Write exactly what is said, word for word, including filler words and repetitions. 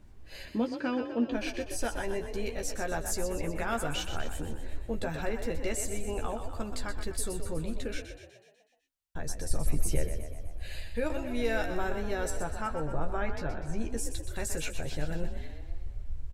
Moskau unterstütze eine Deeskalation im Gazastreifen, unterhalte deswegen auch Kontakte zum politischen, heißt es offiziell. Hören wir Maria Sacharowa weiter. Sie ist Pressesprecherin